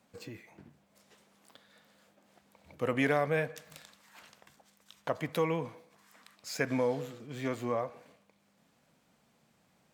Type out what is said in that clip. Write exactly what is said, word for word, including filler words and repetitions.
Probíráme kapitolu sedmou z Jozua.